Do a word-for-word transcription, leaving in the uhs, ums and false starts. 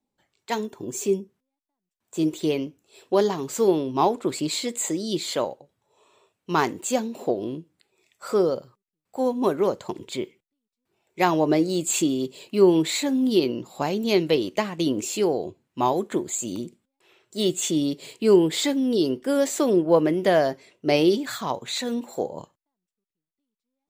张同新。今天我朗诵毛主席诗词一首《满江红》，贺郭沫若同志。让我们一起用声音怀念伟大领袖毛主席，一起用声音歌颂我们的美好生活。